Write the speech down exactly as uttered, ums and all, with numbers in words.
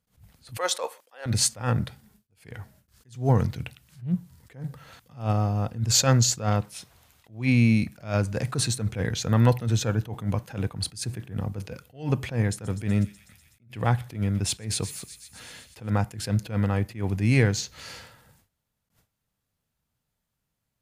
So first off, I understand the fear. It's warranted. Mm-hmm. Okay, uh, in the sense that we, as the ecosystem players, and I'm not necessarily talking about telecom specifically now, but the, all the players that have been in, interacting in the space of telematics, M two M, and IoT over the years,